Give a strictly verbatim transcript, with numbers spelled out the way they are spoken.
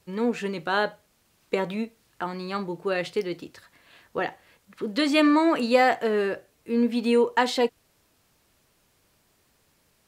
Non, je n'ai pas perdu en ayant beaucoup acheté de titres. Voilà. Deuxièmement, il y a euh, une vidéo à chaque